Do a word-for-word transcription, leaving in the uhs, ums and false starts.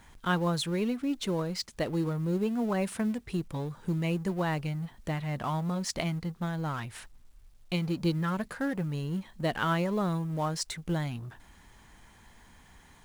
I was really rejoiced that we were moving away from the people who made the wagon that had almost ended my life, and it did not occur to me that I alone was to blame.